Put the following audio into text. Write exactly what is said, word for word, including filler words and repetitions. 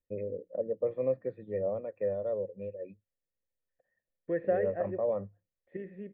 Eh, había personas que se llegaban a quedar a dormir ahí Pues y hay, hay, acampaban. sí, sí, sí,